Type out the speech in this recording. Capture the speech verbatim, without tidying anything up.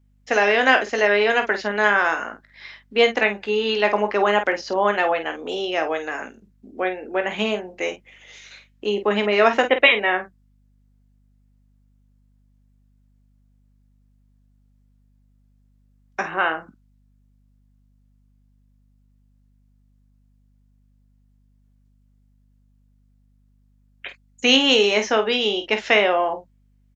Se la ve una, se le veía una persona bien tranquila, como que buena persona, buena amiga, buena, buen, buena gente. Y pues y me dio bastante pena. Ajá. Sí, eso vi, qué feo.